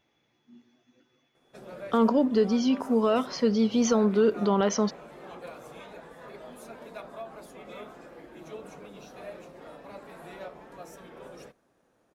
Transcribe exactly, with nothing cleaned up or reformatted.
Un groupe de dix-huit coureurs se divise en deux dans l'ascension.